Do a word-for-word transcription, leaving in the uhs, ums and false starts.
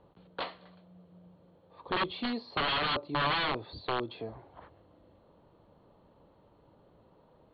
Включи Салават Юлаев в Сочи.